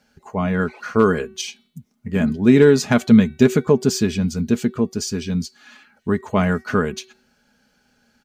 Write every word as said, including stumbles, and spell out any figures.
require courage. Again, leaders have to make difficult decisions, and difficult decisions require courage.